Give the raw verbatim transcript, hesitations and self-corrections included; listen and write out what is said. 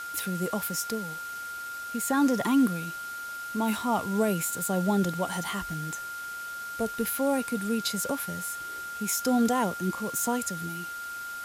through the office door. He sounded angry. My heart raced as I wondered what had happened. But before I could reach his office, he stormed out and caught sight of me.